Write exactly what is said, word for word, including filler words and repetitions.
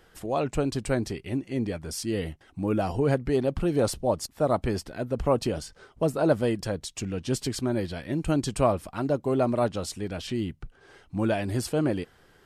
for World twenty twenty in India this year. Muller, who had been a previous sports therapist at the Proteas, was elevated to logistics manager in twenty twelve under Ghulam Raja's leadership. Muller and his family